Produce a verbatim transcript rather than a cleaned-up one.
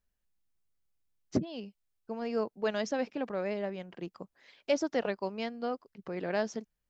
Sí, como digo, bueno, esa vez que lo probé era bien rico. Eso te recomiendo, el pollo a la brasa,